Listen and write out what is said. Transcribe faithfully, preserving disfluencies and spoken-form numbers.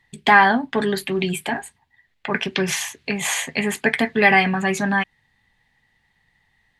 visitado por los turistas, porque pues es, es espectacular, además hay zona